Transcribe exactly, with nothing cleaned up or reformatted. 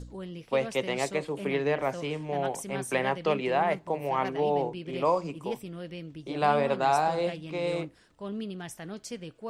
o en ligero pues que tenga que sufrir de racismo en plena actualidad es como algo ilógico. Y, y la verdad es que con mínima esta noche de